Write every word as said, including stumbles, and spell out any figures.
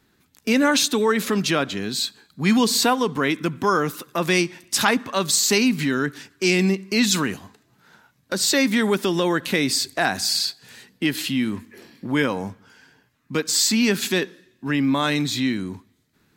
In our story from Judges, we will celebrate the birth of a type of Savior in Israel. A Savior with a lowercase s, if you will. But see if it reminds you